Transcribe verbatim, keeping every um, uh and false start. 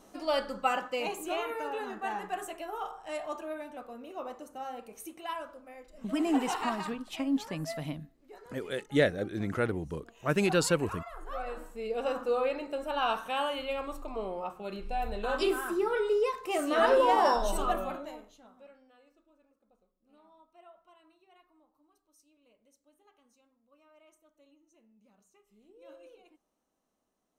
de tu parte. Es cierto, no, de mi parte, pero se quedó eh, otro Ravenclaw conmigo. Beto estaba de que sí, claro, tu merch. Winning this prize really changed things for him. It, it, yeah, an incredible book. I think it does several things. Pues sí, o sea, estuvo bien intensa la bajada. Ya llegamos como afuerita en el lobby. Y sí olía quemado. Sí, súper fuerte. Pero nadie supo decirnos qué pasó. No, pero para mí yo era como, ¿cómo es posible? Después de la canción voy a ver a este hotel incendiarse. Sí. Yo dije...